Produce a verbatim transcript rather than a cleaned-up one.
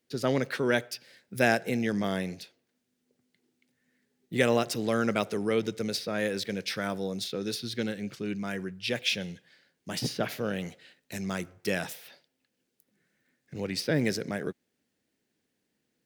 says, I want to correct that in your mind. You got a lot to learn about the road that the Messiah is going to travel, and so this is going to include my rejection, my suffering, and my death. And what he's saying is it might require